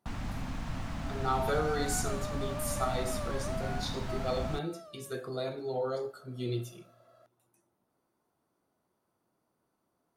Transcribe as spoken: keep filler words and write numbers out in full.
Another recent mid-sized residential development is the Glen Laurel community.